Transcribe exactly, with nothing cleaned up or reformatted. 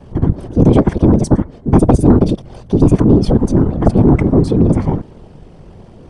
qui est un jeune africain de la diaspora, basé précisément en Belgique, qui vit ses familles sur le continent et particulièrement au Cameroun, sur les affaires.